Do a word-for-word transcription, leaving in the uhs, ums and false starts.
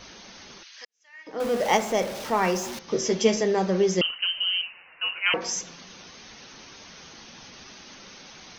Concern over the asset price could suggest another reason.